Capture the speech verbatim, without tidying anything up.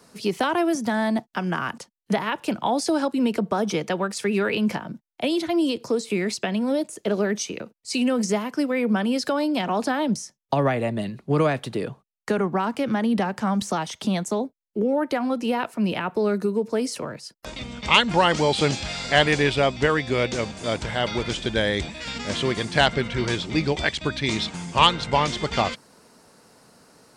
If you thought I was done, I'm not. The app can also help you make a budget that works for your income. Anytime you get close to your spending limits, it alerts you, so you know exactly where your money is going at all times. All right, I'm in. What do I have to do? Go to rocketmoney.com slash cancel or download the app from the Apple or Google Play stores. I'm Brian Wilson, and it is uh, very good uh, uh, to have with us today uh, so we can tap into his legal expertise, Hans von Spakovsky.